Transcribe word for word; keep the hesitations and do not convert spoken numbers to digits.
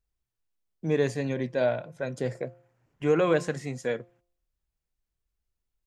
Mire, señorita Francesca, yo le voy a ser sincero.